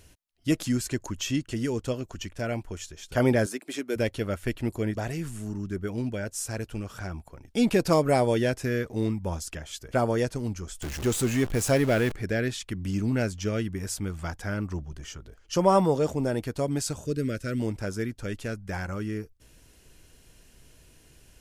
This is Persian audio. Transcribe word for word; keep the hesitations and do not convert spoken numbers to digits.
یک کیوسک کوچیک که یه اتاق کوچیک‌تر هم پشتش داره. کمی نزدیک میشید به دکه و فکر میکنید برای ورود به اون باید سرتون رو خم کنید. این کتاب روایت اون بازگشته، روایت اون جستجو، جستجوی پسری برای پدرش که بیرون از جایی به اسم وطن ربوده شده. شما هم موقع خوندن کتاب مثل خود مطر منتظری تا یکی از درهای